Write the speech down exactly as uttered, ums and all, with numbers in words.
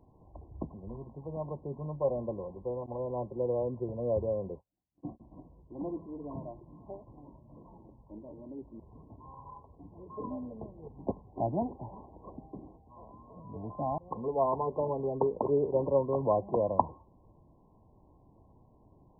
ഇതിനെ കുറിച്ചിപ്പോൾ ഞാൻ പ്രത്യേകിച്ചൊന്നും പറയണ്ടല്ലോ, അതിപ്പോൾ നമ്മുടെ നാട്ടിലെല്ലാവരും ചെയ്യുന്ന കാര്യമായതുകൊണ്ട്. അത് നമ്മൾ വാമാക്കാൻ വേണ്ടിയാണ്ട് ഒരു രണ്ട് റൗണ്ടുകൾ ബാക്കി കയറാണ്.